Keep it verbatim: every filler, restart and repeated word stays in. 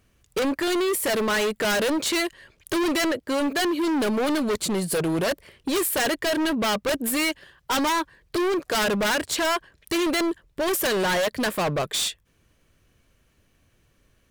اِمکٲنی سرمایہ کارن چھِ تُہنٛدٮ۪ن قۭمتن ہُنٛد نموٗنہٕ وٕچھنٕچ ضروٗرت یہِ سرٕ کرنہٕ باپتھ زِ اما تُہنٛد کارٕبار چھا تِہنٛدٮ۪ن پونٛسن لایق نفع بخش۔